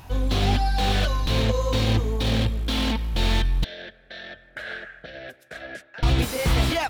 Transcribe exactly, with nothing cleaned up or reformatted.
I'll be there. Yep.